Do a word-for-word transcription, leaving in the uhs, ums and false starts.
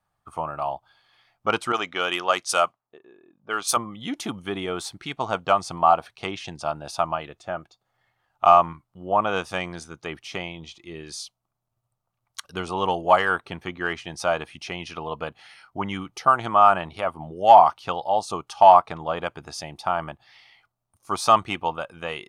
phone and all. But it's really good. He lights up. There's some YouTube videos. Some people have done some modifications on this I might attempt. Um, one of the things that they've changed is there's a little wire configuration inside. If you change it a little bit, when you turn him on and have him walk, he'll also talk and light up at the same time. And for some people, that they